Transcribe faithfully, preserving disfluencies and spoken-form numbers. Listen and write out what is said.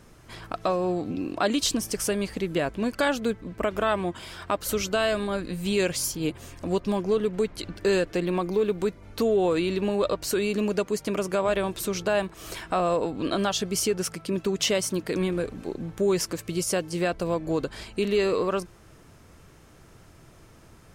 о личностях самих ребят. Мы каждую программу обсуждаем версии. Вот могло ли быть это, или могло ли быть то, или мы, или мы допустим, разговариваем, обсуждаем э, наши беседы с какими-то участниками поисков пятьдесят девятого года, или